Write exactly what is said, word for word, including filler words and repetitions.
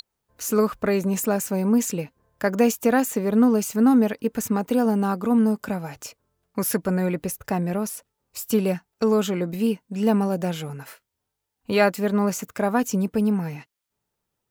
Вслух произнесла свои мысли, когда с террасы вернулась в номер и посмотрела на огромную кровать, усыпанную лепестками роз в стиле «Ложе любви для молодоженов». Я отвернулась от кровати, не понимая,